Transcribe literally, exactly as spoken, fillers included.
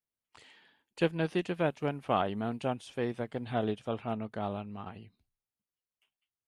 Defnyddid y fedwen fai mewn dansfeydd a gynhelid fel rhan o Galan Mai.